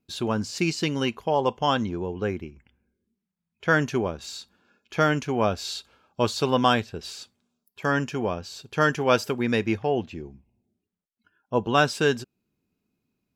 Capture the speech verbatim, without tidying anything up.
so unceasingly call upon you, O Lady. Turn to us, turn to us, O Sulamithus. Turn to us, turn to us that we may behold you. O blessed